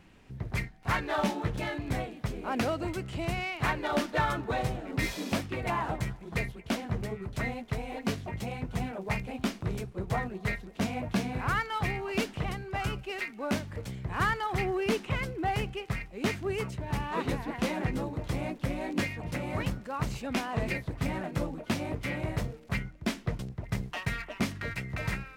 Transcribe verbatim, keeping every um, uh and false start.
I know we can make it. I know that we can. I know darn well we can work it out. Well, yes we can. I know we can, can. Yes we can, can. Oh, why can't we if we want it? Yes we can, can. I know we can make it work. I know we can make it if we try. Oh, yes we can. I know we can, can. Yes we can. We gosh almighty. Oh, yes we can. I know we can, can.